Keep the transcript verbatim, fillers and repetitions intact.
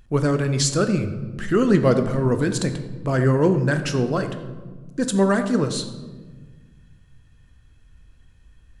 without any studying, purely by the power of instinct, by your own natural light. It's miraculous.